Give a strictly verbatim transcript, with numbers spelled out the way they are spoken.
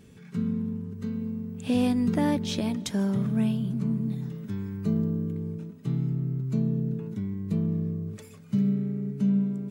In the gentle rain,